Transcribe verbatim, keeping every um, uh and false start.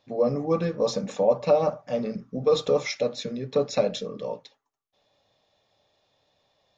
Geboren wurde, war sein Vater ein in Oberstdorf stationierter Zeitsoldat.